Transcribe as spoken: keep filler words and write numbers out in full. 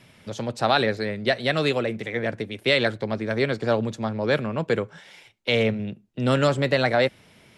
no somos chavales, eh, ya, ya no digo la inteligencia artificial y las automatizaciones, que es algo mucho más moderno, ¿no? Pero eh, no nos mete en la cabeza